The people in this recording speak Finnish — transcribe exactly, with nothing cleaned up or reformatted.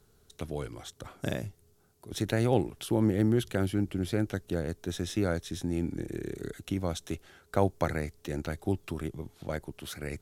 voimasta. Ei. Sitä ei ollut. Suomi ei myöskään syntynyt sen takia, että se sijaitsisi niin kivasti kauppareittien tai kulttuurivaikutusreittien